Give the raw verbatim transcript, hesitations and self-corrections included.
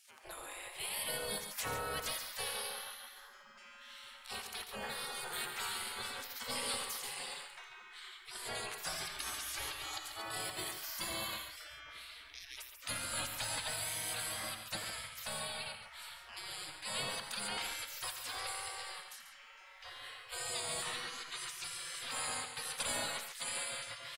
Но я верила в чудеса, и в непонятной свете, и никто не живет в небесах.